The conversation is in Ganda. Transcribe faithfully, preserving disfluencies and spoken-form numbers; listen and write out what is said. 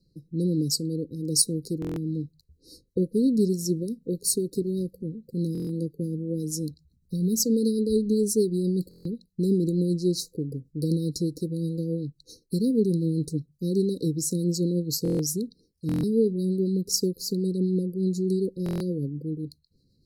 ne mu masomero agasookerwamu. Okuyigirizibwa okusookerwako kunaawanga kwa buwaze. Amasomero agayigiriza ebyemikono n'emirimu egy'ekikugu ganaateekebwangawo era buli muntu alina ebisaanyizo n'obusobozi anaweebwanga omukisa okusomera mu magunjuliro aga waggulu.